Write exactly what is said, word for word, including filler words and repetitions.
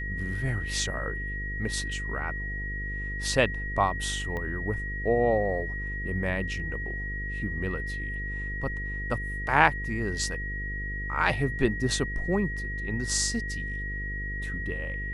"Very sorry, Missus Rattle," said Bob Sawyer with all imaginable humility, "but the fact is that I have been disappointed in the city today."